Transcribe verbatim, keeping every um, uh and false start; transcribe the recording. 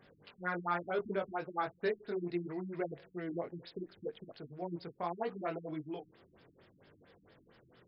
And I opened up Isaiah six and indeed reread through not just six, but chapters one to five. And I know we've looked